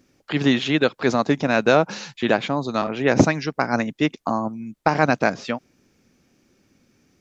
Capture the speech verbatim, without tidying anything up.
privilégié de représenter le Canada. J'ai eu la chance de nager à cinq Jeux paralympiques en paranatation.